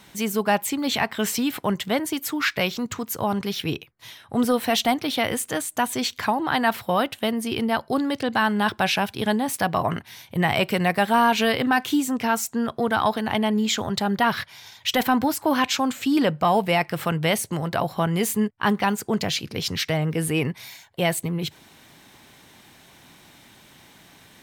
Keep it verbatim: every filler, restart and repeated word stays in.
sie sogar ziemlich aggressiv und wenn sie zustechen, tut's ordentlich weh. Umso verständlicher ist es, dass sich kaum einer freut, wenn sie in der unmittelbaren Nachbarschaft ihre Nester bauen. In der Ecke in der Garage, im Markisenkasten oder auch in einer Nische unterm Dach. Stefan Busko hat schon viele Bauwerke von Wespen und auch Hornissen an ganz unterschiedlichen Stellen gesehen. Er ist nämlich